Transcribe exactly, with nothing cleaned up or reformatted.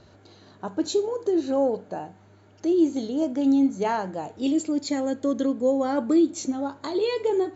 А почему ты желта? Ты из Лего ниндзяго или случайно то другого обычного Олега, например?